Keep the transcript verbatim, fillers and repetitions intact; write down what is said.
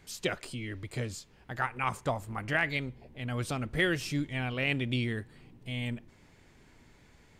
stuck here because I got knocked off my dragon and I was on a parachute and I landed here and